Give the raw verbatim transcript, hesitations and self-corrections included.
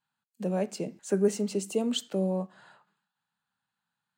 Давайте согласимся с тем, что